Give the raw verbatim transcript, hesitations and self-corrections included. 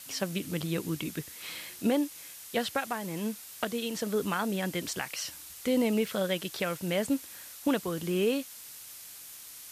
så vild med lige at uddybe. Men jeg spørger bare en anden, og det er en, som ved meget mere om den slags. Det er nemlig Frederikke Kjerulf Madsen. Hun er både læge,